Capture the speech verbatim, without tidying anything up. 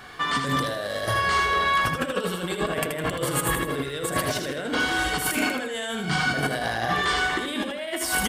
Aparte de sonido para que vean todos estos tipos de videos, acá verán. Sí, como vean. Y pues